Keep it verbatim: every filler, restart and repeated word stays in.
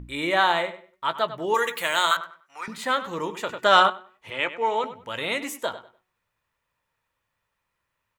ए. आय. आतां बोर्ड खेळांत मनशांक हरोवंक शकता हें पळोवन बरें दिसता.